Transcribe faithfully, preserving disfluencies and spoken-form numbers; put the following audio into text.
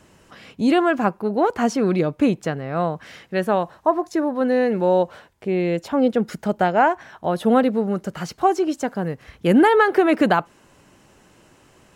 이름을 바꾸고 다시 우리 옆에 있잖아요. 그래서 허벅지 부분은 뭐 그 청이 좀 붙었다가 어, 종아리 부분부터 다시 퍼지기 시작하는 옛날만큼의 그 납